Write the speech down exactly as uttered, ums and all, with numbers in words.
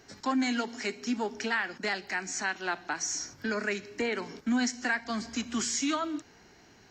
con el objetivo claro de alcanzar la paz. Lo reitero, nuestra Constitución